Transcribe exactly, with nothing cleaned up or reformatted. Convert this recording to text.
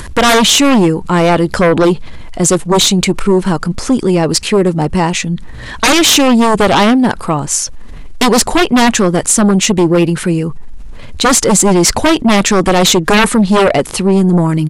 But I assure you," I added coldly, as if wishing to prove how completely I was cured of my passion, "I assure you that I am not cross. It was quite natural that someone should be waiting for you, just as it is quite natural that I should go from here at three in the morning."